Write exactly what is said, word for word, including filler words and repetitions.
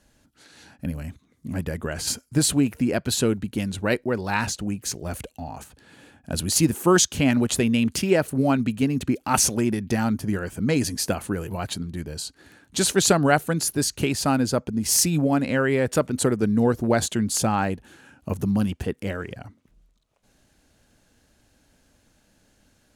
Anyway, I digress. This week, the episode begins right where last week's left off, as we see the first can, which they named T F one, beginning to be oscillated down to the Earth. Amazing stuff, really, watching them do this. Just for some reference, this caisson is up in the C one area. It's up in sort of the northwestern side of the Money Pit area.